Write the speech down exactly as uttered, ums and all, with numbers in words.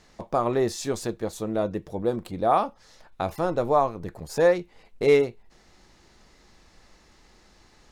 parler sur cette personne-là des problèmes qu'il a, afin d'avoir des conseils et